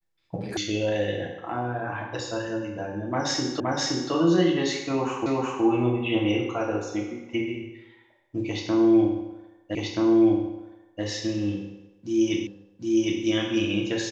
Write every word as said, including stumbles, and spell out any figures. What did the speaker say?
Complicado. É, a, essa realidade, né? Mas assim, to- mas assim, todas as vezes que eu fui, eu fui no Rio de Janeiro, cara, eu sempre tive em questão, questão assim, de, de, de ambiente,